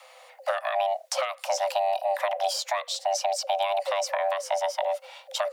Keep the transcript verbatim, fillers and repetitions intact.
But, I mean, T A C is looking incredibly stretched and seems to be the only place where investors are sort of chucking